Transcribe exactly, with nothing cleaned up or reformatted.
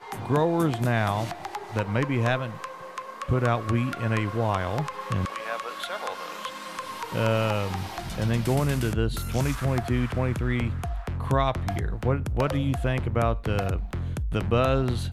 growers now that maybe haven't put out wheat in a while, and we have several of those, um, and then going into this twenty twenty-two twenty-three crop year, what what do you think about the the buzz